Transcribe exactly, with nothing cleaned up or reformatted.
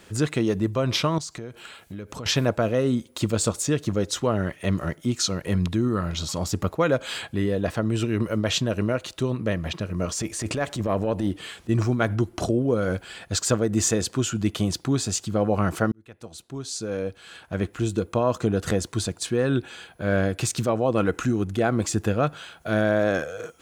Dire qu'il y a des bonnes chances que le prochain appareil qui va sortir, qui va être soit un M un X, un M deux, un, on ne sait pas quoi, là, les, la fameuse rum- machine à rumeur qui tourne, ben machine à rumeur, c'est, c'est clair qu'il va y avoir des, des nouveaux MacBook Pro. Euh, est-ce que ça va être des seize pouces ou des quinze pouces? Est-ce qu'il va y avoir un fameux quatorze pouces euh, avec plus de ports que le treize pouces actuel? Euh, qu'est-ce qu'il va y avoir dans le plus haut de gamme, et cetera. Euh,